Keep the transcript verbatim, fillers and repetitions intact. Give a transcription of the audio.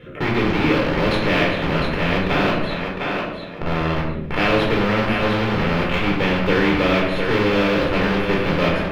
a pretty good deal. Muskags, Muskag paddles, paddles. Um, paddles been around, paddles been around, cheap and thirty bucks, thirty, uh, one hundred fifty bucks.